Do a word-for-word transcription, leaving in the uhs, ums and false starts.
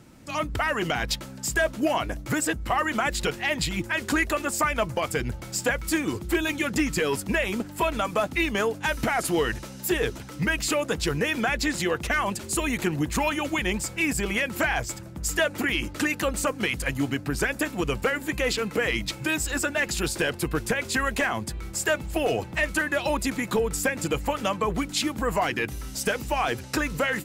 On Parimatch, step one, visit parimatch dot n g and click on the sign up button. Step two, fill in your details, name, phone number, email, and password. Tip, make sure that your name matches your account so you can withdraw your winnings easily and fast. Step three, click on submit and you'll be presented with a verification page. This is an extra step to protect your account. Step four, enter the O T P code sent to the phone number which you provided. Step five, click verify.